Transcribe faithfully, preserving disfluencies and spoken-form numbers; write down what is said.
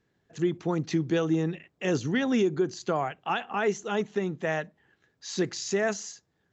three point two billion dollars is really a good start. I, I, I think that success